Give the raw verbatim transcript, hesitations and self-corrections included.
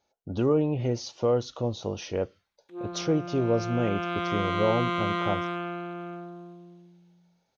During his first consulship, a treaty was made between Rome and Carthage.